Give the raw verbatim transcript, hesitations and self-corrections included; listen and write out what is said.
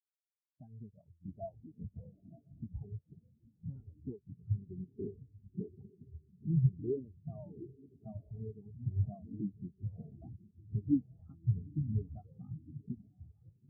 三个小时到五个小时去通勤，那做什么看工作有关系？因为很多人到到商业中心到律师之后吧，可是他可能并没有办法去